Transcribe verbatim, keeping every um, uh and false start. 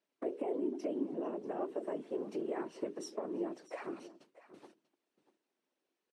Mae gen i deimlad fel fyddai hi'n deall heb esboniad call.